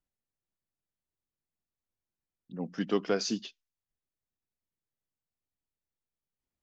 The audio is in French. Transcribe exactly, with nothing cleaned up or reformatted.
Donc plutôt classique.